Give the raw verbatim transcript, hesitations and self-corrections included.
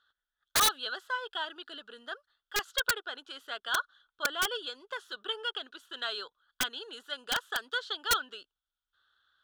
ఆ వ్యవసాయ కార్మికుల బృందం కష్టపడి పనిచేశాక పొలాలు ఎంత శుభ్రంగా కనిపిస్తున్నాయో అని నిజంగా సంతోషంగా ఉంది.